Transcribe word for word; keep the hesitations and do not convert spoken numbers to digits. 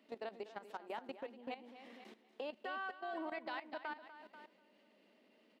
की तरफ दिशा सालियान दिख रही है। एकता को उन्होंने डाइट बताया,